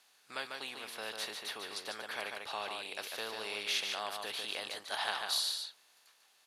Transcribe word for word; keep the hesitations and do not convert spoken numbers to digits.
Moakley reverted to his Democratic Party affiliation after he entered the House.